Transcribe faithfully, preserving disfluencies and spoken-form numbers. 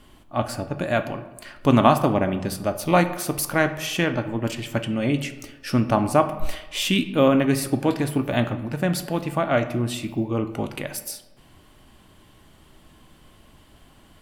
axată pe Apple. Până la asta vă reamintesc să dați like, subscribe, share dacă vă place ce facem noi aici și un thumbs up și uh, ne găsiți cu podcastul pe Anchor punct f m, Spotify, iTunes și Google Podcasts.